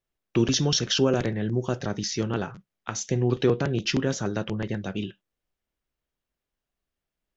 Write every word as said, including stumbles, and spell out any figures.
Turismo sexualaren helmuga tradizionala, azken urteotan itxuraz aldatu nahian dabil.